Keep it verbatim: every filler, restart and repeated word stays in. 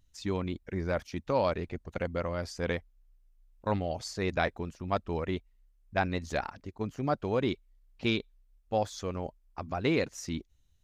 azioni risarcitorie che potrebbero essere promosse dai consumatori danneggiati, consumatori che possono avvalersi